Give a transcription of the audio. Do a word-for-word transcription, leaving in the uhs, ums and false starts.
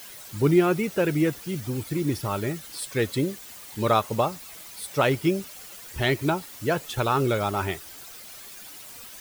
बुनियादी तरबियत की दूसरी मिसालें स्ट्रेचिंग, मुराकबा, स्ट्राइकिंग, फेंकना या छलांग लगाना हैं।